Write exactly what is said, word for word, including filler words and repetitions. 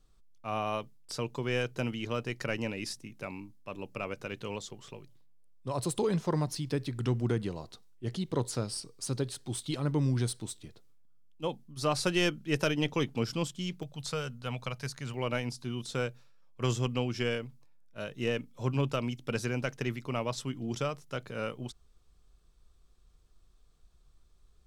a celkově ten výhled je krajně nejistý. Tam padlo právě tady tohle sousloví. No a co s tou informací teď kdo bude dělat? Jaký proces se teď spustí anebo může spustit? No v zásadě je tady několik možností, pokud se demokraticky zvolené instituce rozhodnou, že je hodnota mít prezidenta, který vykonává svůj úřad, tak